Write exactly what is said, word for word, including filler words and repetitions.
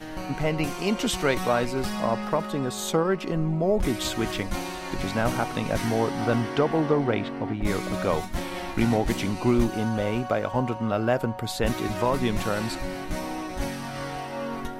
Impending interest rate rises are prompting a surge in mortgage switching, which is now happening at more than double the rate of a year ago. Remortgaging grew in May by one hundred eleven percent in volume terms,